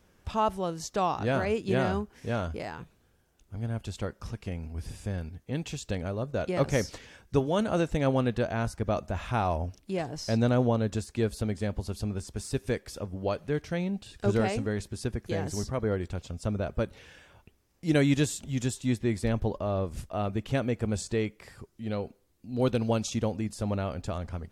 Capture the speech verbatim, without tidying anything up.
Pavlov's dog, yeah, right? You yeah, know? Yeah. Yeah. I'm going to have to start clicking with Finn. Interesting. I love that. Yes. Okay. The one other thing I wanted to ask about the how. Yes. And then I want to just give some examples of some of the specifics of what they're trained, because okay. there are some very specific things, yes. and we probably already touched on some of that. But, you know, you just you just used the example of uh, they can't make a mistake, you know, more than once. You don't lead someone out into oncoming